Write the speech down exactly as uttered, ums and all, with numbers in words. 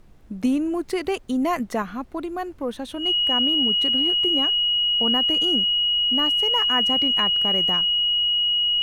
ᱫᱤᱱ ᱢᱩᱪᱟᱹᱫ ᱨᱮ ᱤᱧᱟᱹᱜ ᱡᱟᱦᱟᱸ ᱯᱚᱨᱤᱢᱟᱱ ᱯᱨᱚᱥᱟᱥᱚᱱᱤᱠ ᱠᱟᱹᱢᱤ ᱢᱩᱪᱟᱹᱫ ᱦᱩᱭᱩᱜ ᱛᱤᱧᱟᱹ ᱚᱱᱟᱛᱮ ᱤᱧ ᱱᱟᱥᱮᱱᱟᱜ ᱟᱡᱷᱟᱴ ᱤᱧ ᱟᱴᱠᱟᱨ ᱮᱫᱟ ᱾